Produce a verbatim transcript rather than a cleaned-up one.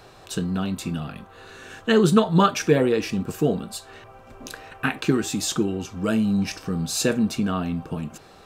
to ninety-nine. There was not much variation in performance. Accuracy scores ranged from seventy-nine point